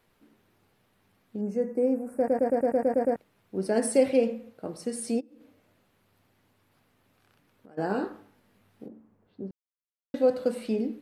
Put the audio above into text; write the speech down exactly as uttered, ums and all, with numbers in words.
Une jetée, vous faites, vous insérez comme ceci. Voilà. Votre fil.